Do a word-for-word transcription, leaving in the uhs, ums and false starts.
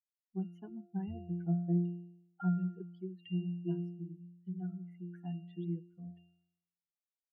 When some admired the prophet, others accused him of blasphemy, and now he seeks sanctuary abroad.